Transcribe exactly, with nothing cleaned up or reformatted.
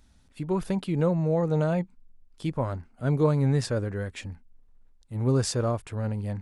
If you both think you know more than I, keep on. I'm going in this other direction." And Willis set off to run again.